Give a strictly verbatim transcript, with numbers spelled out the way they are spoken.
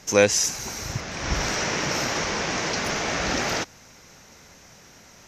list.